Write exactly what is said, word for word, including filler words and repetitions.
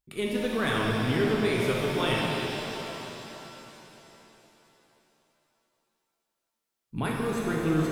into the ground near the base of the plant. Micro sprinklers